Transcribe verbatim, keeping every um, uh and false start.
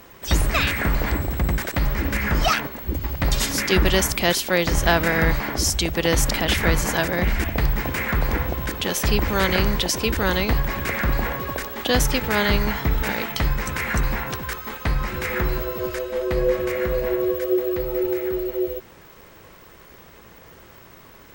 Stupidest catchphrases ever. Stupidest catchphrases ever. Just keep running. Just keep running. Just keep running. Alright.